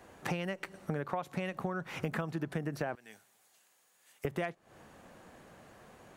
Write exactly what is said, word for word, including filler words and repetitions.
Panic, I'm going to cross Panic Corner and come to Dependence Avenue. If that